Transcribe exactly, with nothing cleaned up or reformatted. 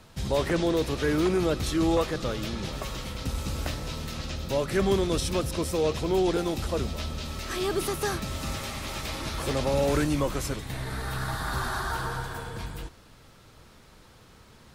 化け物とてうぬが血を分けた因果。化け物の始末こそはこの俺のカルマ。はやぶささん、この場は俺に任せろ。